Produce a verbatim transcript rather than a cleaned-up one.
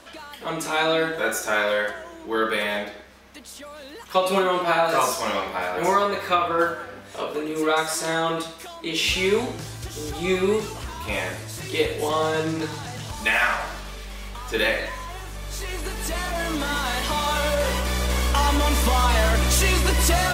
I'm Tyler. That's Tyler. We're a band called twenty-one Pilots. Called twenty-one Pilots. And we're on the cover of the new Rock Sound issue. You can get one now, today. She's the terror in my heart. I'm on fire. She's the terror.